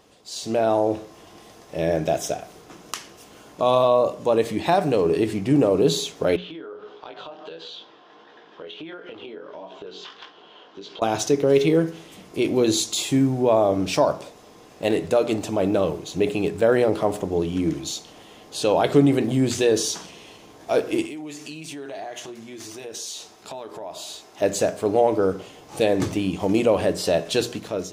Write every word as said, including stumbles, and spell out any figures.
smell, and that's that. Uh, but if you have noticed, if you do notice, right here, I cut this right here and here off this this plastic right here. It was too um, sharp, and it dug into my nose, making it very uncomfortable to use. So I couldn't even use this. Uh, it, it was easier to actually use this Color Cross headset for longer than the Homedo headset, just because